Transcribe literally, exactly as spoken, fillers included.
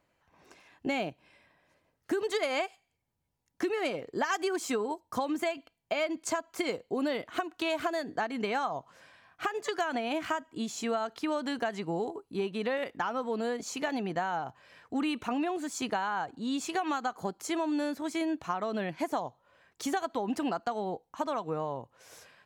네, 금주의 금요일 라디오쇼 검색 앤 차트 오늘 함께하는 날인데요. 한 주간의 핫 이슈와 키워드 가지고 얘기를 나눠보는 시간입니다. 우리 박명수 씨가 이 시간마다 거침없는 소신 발언을 해서 기사가 또 엄청 났다고 하더라고요.